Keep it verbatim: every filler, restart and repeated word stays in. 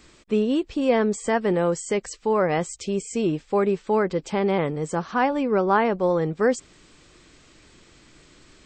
The E P M seven oh six four S T C forty-four to ten N is a highly reliable and versatile